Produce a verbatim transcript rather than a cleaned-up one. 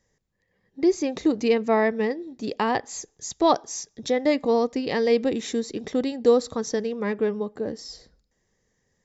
these include the environment the arts sports gender equality and labour issues including those concerning migrant workers